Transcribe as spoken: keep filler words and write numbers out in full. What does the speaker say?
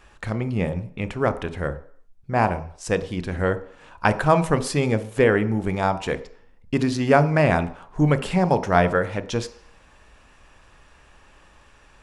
coming in, interrupted her. "Madam," said he to her, "I come from seeing a very moving object. It is a young man whom a camel driver had just